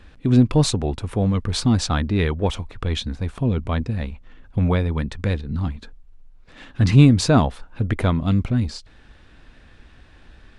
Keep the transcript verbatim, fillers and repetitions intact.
It was impossible to form a precise idea what occupations they followed by day and where they went to bed at night. And he himself had become unplaced.